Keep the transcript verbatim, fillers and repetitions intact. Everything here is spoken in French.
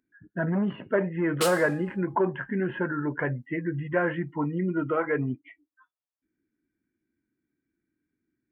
La municipalité de Draganić ne compte qu'une seule localité, le village éponyme de Draganić.